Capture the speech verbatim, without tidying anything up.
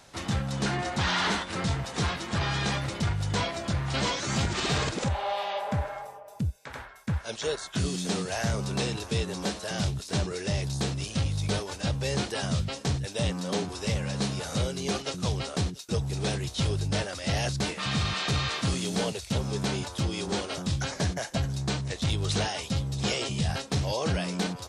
I'm just cruising around a little bit in my town, cause I'm relaxed and easy, going up and down. And then over there I see a honey on the corner, looking very cute, and then I'm asking, do you wanna come with me, do you wanna? And she was like, yeah, alright.